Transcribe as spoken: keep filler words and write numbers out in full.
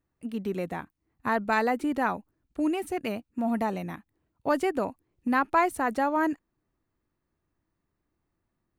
ᱜᱤᱰᱤ ᱞᱮᱫᱼᱟ ᱟᱨ ᱵᱟᱞᱟᱡᱤ ᱨᱟᱣ ᱯᱩᱱᱮ ᱥᱮᱫ ᱮ ᱢᱚᱸᱦᱰᱟ ᱞᱮᱱᱟ ᱾ ᱚᱡᱮᱫᱚ ᱱᱟᱯᱟᱭ ᱥᱟᱡᱟᱣᱟᱱ